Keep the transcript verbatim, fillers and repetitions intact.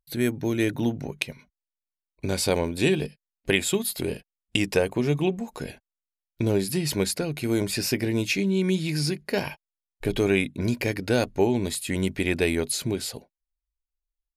присутствие более глубоким. На самом деле, присутствие и так уже глубокое. Но здесь мы сталкиваемся с ограничениями языка, который никогда полностью не передает смысл.